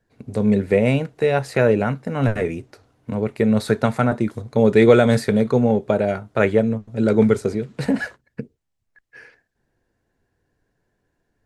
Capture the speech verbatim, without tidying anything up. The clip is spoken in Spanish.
dos mil veinte hacia adelante no la he visto. No, porque no soy tan fanático. Como te digo, la mencioné como para, para guiarnos en la conversación.